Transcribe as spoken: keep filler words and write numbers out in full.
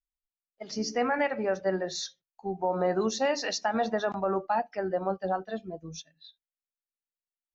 El sistema nerviós de les cubomeduses està més desenvolupat que el de moltes altres meduses.